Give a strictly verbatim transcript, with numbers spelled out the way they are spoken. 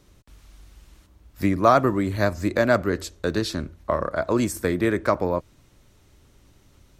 The library have the unabridged edition, or at least they did a couple of